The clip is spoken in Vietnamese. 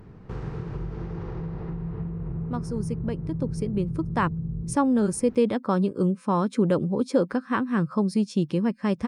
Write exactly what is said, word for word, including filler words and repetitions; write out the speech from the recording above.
Mặc dù dịch bệnh tiếp tục diễn biến phức tạp, song en xê tê đã có những ứng phó chủ động hỗ trợ các hãng hàng không duy trì kế hoạch khai thác